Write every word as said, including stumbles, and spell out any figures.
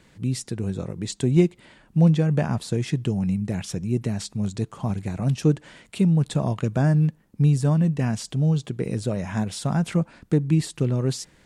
بیست دو هزار و بیست و یک منجر به افزایش دو و نیم درصدی دستمزد کارگران شد که متعاقباً میزان دستمزد به ازای هر ساعت را به بیست دلار